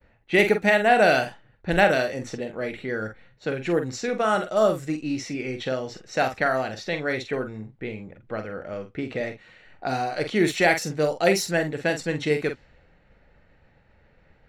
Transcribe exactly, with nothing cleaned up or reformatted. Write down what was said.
Jacob Panetta, Panetta incident right here. So Jordan Subban of the E C H L's South Carolina Stingrays, Jordan being brother of P K, uh, accused Jacksonville Icemen defenseman Jacob